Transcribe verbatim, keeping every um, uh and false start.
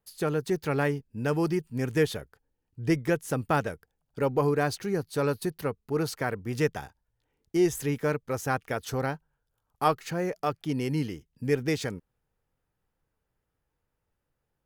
चलचित्रलाई नवोदित निर्देशक, दिग्गज सम्पादक र बहुराष्ट्रिय चलचित्र पुरस्कार विजेता ए. श्रीकर प्रसादका छोरा अक्षय अक्किनेनीले निर्देशन